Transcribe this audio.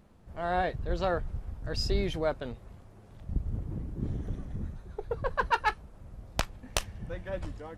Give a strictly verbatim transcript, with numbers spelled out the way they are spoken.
Alright, there's our, our siege weapon. Thank God you talked.